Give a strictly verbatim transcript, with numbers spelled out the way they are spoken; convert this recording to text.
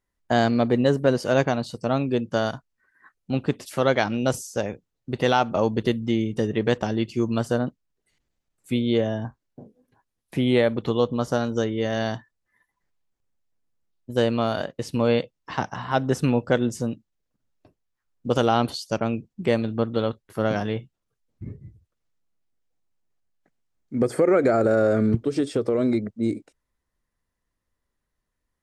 اما بالنسبة لسؤالك عن الشطرنج، انت ممكن تتفرج عن ناس بتلعب او بتدي تدريبات على اليوتيوب مثلا. في في بطولات مثلا زي زي ما اسمه ايه، ح- حد اسمه كارلسن، بطل العالم في الشطرنج، جامد برضه لو تتفرج عليه. بتفرج على مطوشة شطرنج جديد